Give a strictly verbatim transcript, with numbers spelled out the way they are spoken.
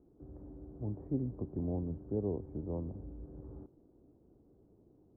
мультфильм покемоны с первого сезона